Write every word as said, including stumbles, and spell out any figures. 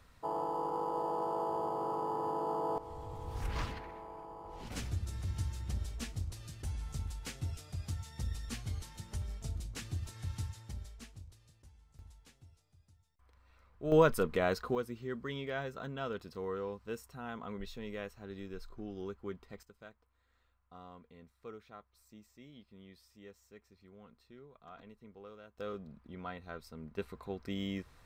What's up guys, Kawezi here, bringing you guys another tutorial. This time I'm going to be showing you guys how to do this cool liquid text effect um, in Photoshop C C. You can use C S six if you want to. Uh, anything below that though, you might have some difficulties.